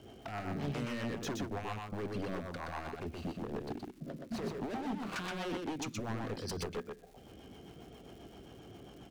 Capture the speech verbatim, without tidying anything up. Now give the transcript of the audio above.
um, and to walk with your God in humility. So let me highlight each one as a bit.